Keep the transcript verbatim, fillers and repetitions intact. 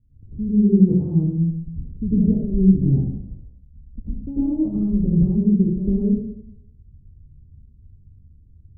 to, um, to get through to us. So, um, the value of the story